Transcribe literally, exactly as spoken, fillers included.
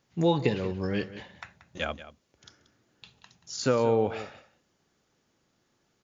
We'll get over it. Yeah. So